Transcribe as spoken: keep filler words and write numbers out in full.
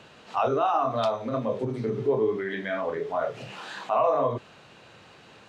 அதுதான் வந்து நம்ம புரிஞ்சுக்கிறதுக்கு ஒரு ஒரு எளிமையான ஒரு இடமா இருக்கும். அதனால நம்ம